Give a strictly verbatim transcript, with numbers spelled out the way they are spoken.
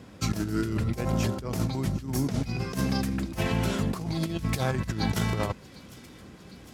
Met je dat moet doen, kom je kijken.